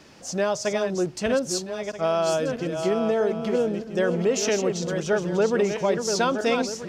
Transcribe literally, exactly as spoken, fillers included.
It's now second lieutenants uh, getting their, given their mission, which is to preserve liberty, quite something.